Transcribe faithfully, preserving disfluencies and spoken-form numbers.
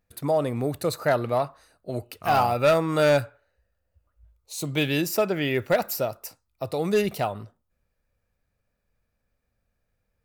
utmaning mot oss själva. Och ja. även eh, så bevisade vi ju på ett sätt att om vi kan